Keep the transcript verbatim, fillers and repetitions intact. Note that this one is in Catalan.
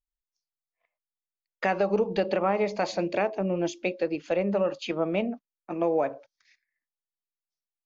Cada grup de treball està centrat en un aspecte diferent de l'arxivament en la web.